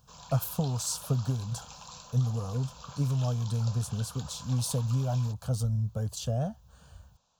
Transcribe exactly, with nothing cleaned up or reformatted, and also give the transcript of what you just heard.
a force for good in the world, even while you're doing business, which you said you and your cousin both share.